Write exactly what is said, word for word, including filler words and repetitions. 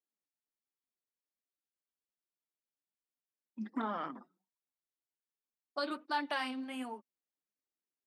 हाँ, पर उतना टाइम नहीं होगा।